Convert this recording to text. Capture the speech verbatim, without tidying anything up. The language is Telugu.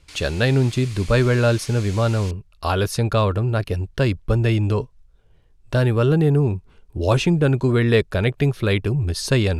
చెన్నై నుంచి దుబాయ్ వెళ్ళాల్సిన విమానం ఆలస్యం కావడం నాకెంత ఇబ్బందయిందో. దానివల్ల నేను వాషింగ్టన్కు వెళ్ళే కనెక్టింగ్ ఫ్లైట్ మిస్ అయ్యాను.